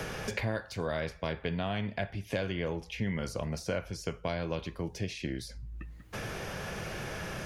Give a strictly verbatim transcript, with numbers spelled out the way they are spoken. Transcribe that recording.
is characterized by benign epithelial tumors on the surface of biological tissues.